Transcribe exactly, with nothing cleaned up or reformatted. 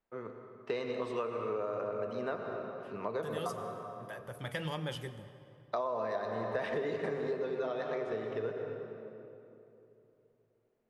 مم. تاني أصغر آه، مدينة في المجر. تاني اصلا، انت انت في مكان مهمش جدا. اه يعني تقريبا يقدر يدور عليه حاجة زي كده.